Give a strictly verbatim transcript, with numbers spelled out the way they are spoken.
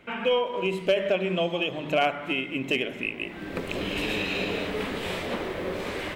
Rispetto al rinnovo dei contratti integrativi.